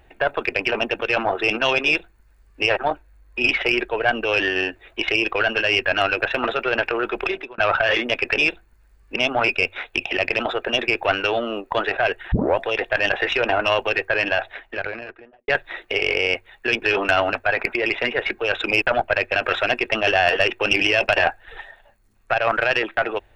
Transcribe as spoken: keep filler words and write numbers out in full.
porque tranquilamente podríamos eh, no venir, digamos, y seguir cobrando el y seguir cobrando la dieta. No, lo que hacemos nosotros de nuestro bloque político, una bajada de línea que tener, tenemos y que y que la queremos sostener, que cuando un concejal va a poder estar en las sesiones o no va a poder estar en las, en las reuniones plenarias, eh, lo incluye una, una para que pida licencia, si puede asumir, estamos para que una persona que tenga la, la disponibilidad para para honrar el cargo